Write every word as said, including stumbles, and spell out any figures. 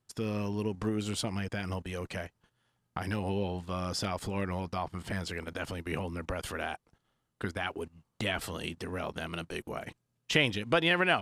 a little bruise or something like that, and he'll be okay. I know all of uh, South Florida, all Dolphin fans are going to definitely be holding their breath for that, because that would definitely derail them in a big way. Change it, but you never know.